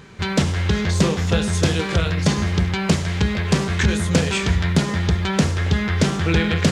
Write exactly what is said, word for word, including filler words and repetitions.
So fest wie du kannst, küss mich, blieb mit